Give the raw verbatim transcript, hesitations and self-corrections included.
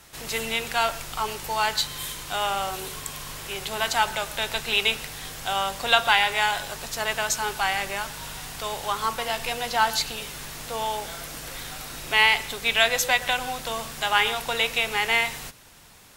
जिन जिन का हमको आज आ, ये झोला छाप डॉक्टर का क्लिनिक आ, खुला पाया गया, चलित अवस्था में पाया गया, तो वहाँ पे जाके हमने जांच की। तो मैं चूँकि ड्रग इंस्पेक्टर हूँ तो दवाइयों को लेके मैंने